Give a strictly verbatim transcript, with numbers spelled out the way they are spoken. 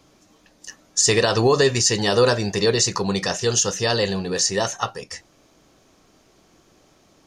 Se graduó de diseñadora de interiores y comunicación social en la Universidad A P E C.